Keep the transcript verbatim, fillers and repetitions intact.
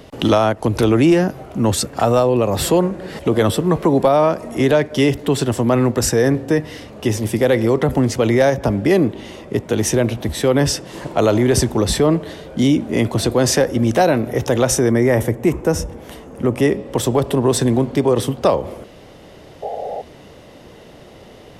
La Contraloría nos ha dado la razón. Lo que a nosotros nos preocupaba era que esto se transformara en un precedente que significara que otras municipalidades también establecieran restricciones a la libre circulación y, en consecuencia, imitaran esta clase de medidas efectistas, lo que, por supuesto, no produce ningún tipo de resultado.